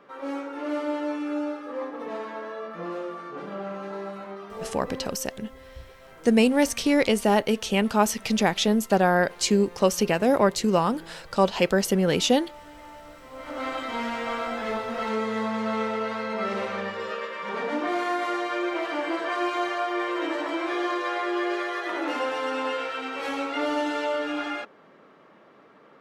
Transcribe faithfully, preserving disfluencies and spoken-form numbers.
Before Pitocin. The main risk here is that it can cause contractions that are too close together or too long, called hyperstimulation.